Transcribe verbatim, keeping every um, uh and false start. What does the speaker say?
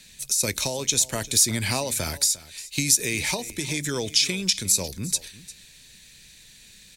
psychologist practicing in Halifax. He's a health behavioral change consultant.